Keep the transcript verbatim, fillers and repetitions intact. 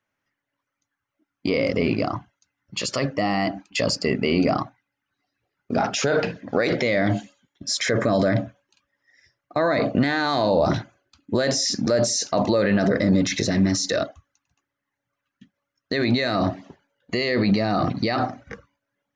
Yeah, there you go. Just like that. Just did. There you go. We got Trip right there. It's Trip Welder. All right, now let's let's upload another image because I messed up. There we go. There we go. Yep.